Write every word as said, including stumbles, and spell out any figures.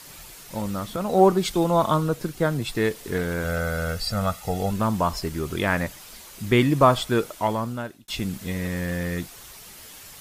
Ondan sonra orada işte onu anlatırken de işte e, Sinan Akkol ondan bahsediyordu. Yani belli başlı alanlar için e,